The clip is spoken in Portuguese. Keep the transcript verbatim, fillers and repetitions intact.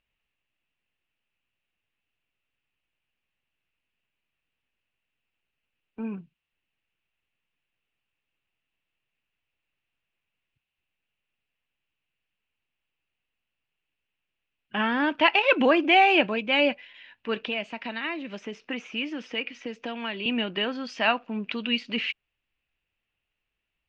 Hum. Ah, tá. É, boa ideia, boa ideia. Porque é sacanagem, vocês precisam, eu sei que vocês estão ali, meu Deus do céu, com tudo isso de